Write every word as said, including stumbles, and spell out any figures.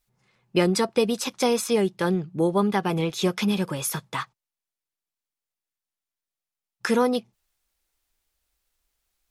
면접 대비 책자에 쓰여있던 모범 답안을 기억해내려고 애썼다. 그러니